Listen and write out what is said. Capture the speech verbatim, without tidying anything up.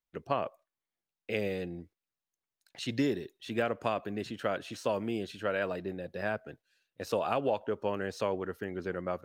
a pop. And she did it. She got a pop, and then she tried, she saw me and she tried to act like it didn't have to happen. And so I walked up on her and saw her with her fingers in her mouth.